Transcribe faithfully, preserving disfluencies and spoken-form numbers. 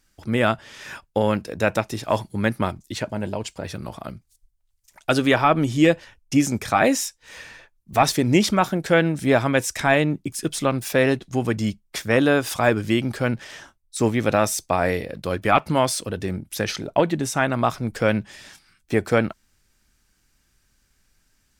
mehr. Und da dachte ich auch, Moment mal, ich habe meine Lautsprecher noch an. Also wir haben hier diesen Kreis. Was wir nicht machen können, wir haben jetzt kein X Y-Feld, wo wir die Quelle frei bewegen können, so wie wir das bei Dolby Atmos oder dem Spatial Audio Designer machen können. Wir können